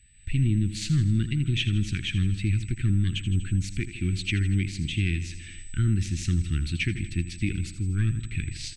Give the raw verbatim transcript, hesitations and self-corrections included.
opinion of some, English homosexuality has become much more conspicuous during recent years, and this is sometimes attributed to the Oscar Wilde case.